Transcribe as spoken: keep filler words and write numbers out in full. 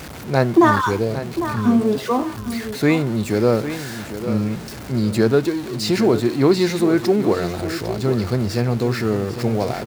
那你觉得？嗯，你说。所以你觉得？所以你觉得？嗯，你觉得就其实我觉得，尤其是作为中国人来说，就是你和你先生都是中国来的，